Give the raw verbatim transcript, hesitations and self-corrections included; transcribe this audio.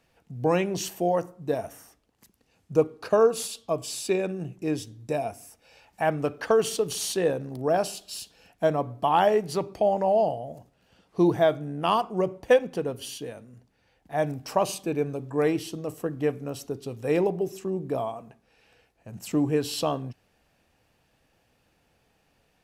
brings forth death. The curse of sin is death, and the curse of sin rests and abides upon all who have not repented of sin and trusted in the grace and the forgiveness that's available through God and through His Son.